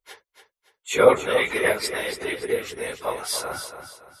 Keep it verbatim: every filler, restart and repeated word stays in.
Черная грязная прибрежная полоса.